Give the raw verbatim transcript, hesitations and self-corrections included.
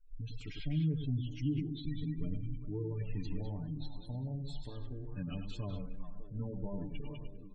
It's a shame that these jewels these women were like his lines, all sparkle and outside, no body joy.